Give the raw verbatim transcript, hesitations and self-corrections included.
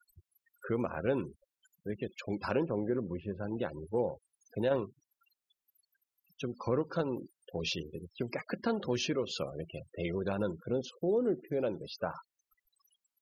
그 말은 이렇게 종, 다른 종교를 무시해서 하는 게 아니고 그냥 좀 거룩한 도시, 좀 깨끗한 도시로서 이렇게 되고자 하는 그런 소원을 표현한 것이다.